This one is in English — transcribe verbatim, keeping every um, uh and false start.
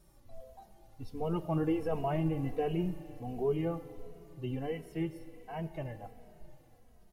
Smaller quantities are mined in Italy, Mongolia, the United States, and Canada.